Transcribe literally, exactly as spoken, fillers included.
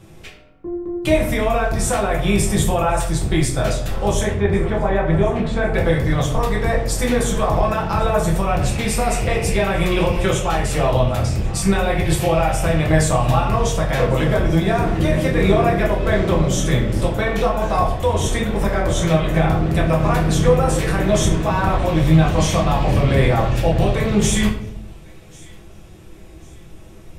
Και ήρθε η ώρα της αλλαγής της φοράς της πίστας. Όσοι έχετε δει πιο παλιά βίντεο, μην ξέρετε περί τίνος πρόκειται. Στη μέση του αγώνα αλλάζει η φορά της πίστας, έτσι για να γίνει λίγο πιο spicy ο αγώνας. Στην αλλαγή της φοράς θα είναι μέσα ο Αμάνος, θα κάνει πολύ καλή δουλειά και έρχεται η ώρα για το πέμπτο μου στυλ. Το πέμπτο από τα οκτώ στυλ που θα κάνω συνολικά. Και από τα practice κιόλας είχα νιώσει πάρα πολύ δυνατό στον άποδο layup. Οπότε είναι ουσίου.